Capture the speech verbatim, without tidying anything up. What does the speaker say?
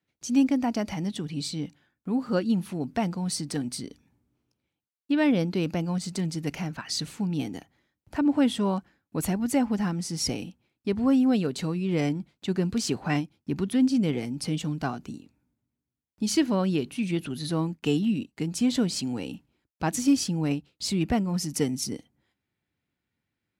今天跟大家谈的主题是如何应付办公室政治。一般人对办公室政治的看法是负面的，他们会说，我才不在乎他们是谁，也不会因为有求于人就跟不喜欢也不尊敬的人称兄道弟。你是否也拒绝组织中给予跟接受行为，把这些行为视为办公室政治？